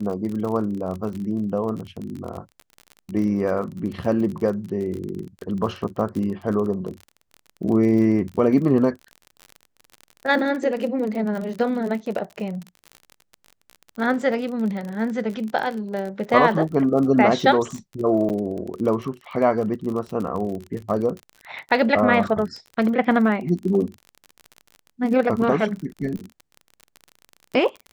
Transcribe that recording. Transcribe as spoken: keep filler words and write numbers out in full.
اجيب اللي هو الفازلين دون عشان بي بيخلي بجد البشرة بتاعتي حلوة جدا. و... ولا اجيب من هناك؟ لا انا هنزل اجيبه من هنا، انا مش ضامنه هناك يبقى بكام. انا هنزل اجيبه من هنا، هنزل اجيب بقى البتاع خلاص ده ممكن انزل بتاع معاكي لو اشوف الشمس. لو لو اشوف حاجة عجبتني مثلا او في حاجة. هجيب لك معايا، آه خلاص هجيب لك انا معايا، هجيب لك فكنت نوع عايز حلو. اشوف بكام. ايه